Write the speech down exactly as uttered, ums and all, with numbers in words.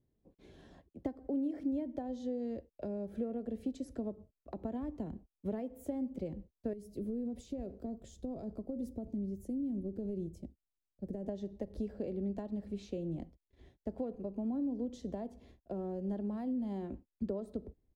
Так у них нет даже э, флюорографического аппарата в райцентре. То есть вы вообще, как, что, о какой бесплатной медицине вы говорите, когда даже таких элементарных вещей нет? Так вот, по-моему, лучше дать э, нормальный доступ